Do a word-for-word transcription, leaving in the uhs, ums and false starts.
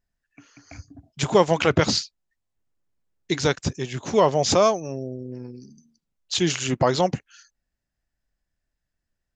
Du coup, avant que la personne... Exact. Et du coup, avant ça, on... Tu sais, je- par exemple,